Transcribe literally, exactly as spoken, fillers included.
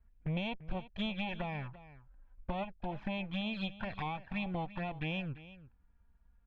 मैं थकी गेदा पर तुसेंगी एक आखिरी मौका देंग।